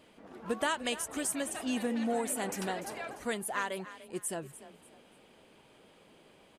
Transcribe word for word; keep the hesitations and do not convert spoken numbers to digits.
But that makes Christmas even more sentimental, Prince adding, it's a